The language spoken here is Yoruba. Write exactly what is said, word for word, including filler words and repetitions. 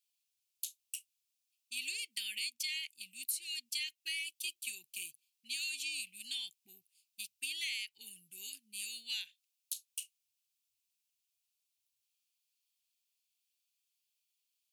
Ìlú Ìdànrè jẹ́ ìlú tí ó jẹ́ pé kìkì òkè ni ó yí ìlú náà po. Ìpínlẹ̀ Oǹdó ni ó wà.